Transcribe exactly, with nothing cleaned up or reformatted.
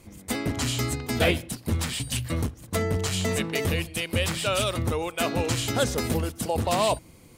Nee. Ik begin niet met de tonen hoog. Hij is een flip-flop op.